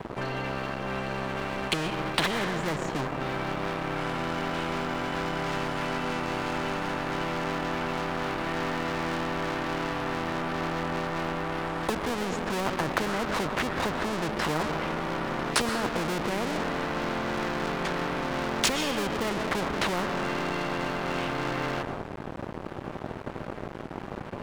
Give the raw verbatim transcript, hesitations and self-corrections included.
et réalisation. Autorise-toi à connaître au plus profond de toi comment est l'autel, quel est l'autel pour toi.